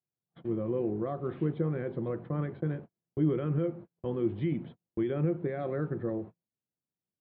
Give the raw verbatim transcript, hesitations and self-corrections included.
with a little rocker switch on it, had some electronics in it. We would unhook on those Jeeps. We'd unhook the idle air control,